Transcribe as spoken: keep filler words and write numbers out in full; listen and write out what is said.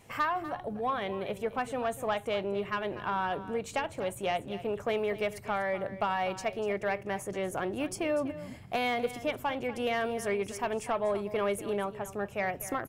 Have one, if your question was selected and you haven't uh, reached out to us yet, you can claim your gift card by checking your direct messages on YouTube. And if you can't find your D Ms or you're just having trouble, you can always email customer care at smartphone